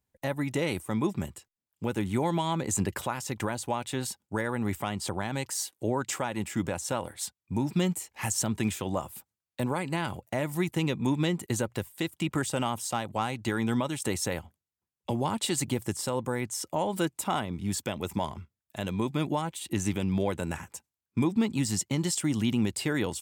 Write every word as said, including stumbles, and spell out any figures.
every day from Movement. Whether your mom is into classic dress watches, rare and refined ceramics, or tried and true bestsellers, Movement has something she'll love. And right now, everything at Movement is up to fifty percent off site-wide during their Mother's Day sale. A watch is a gift that celebrates all the time you spent with mom. And a Movement watch is even more than that. Movement uses industry-leading materials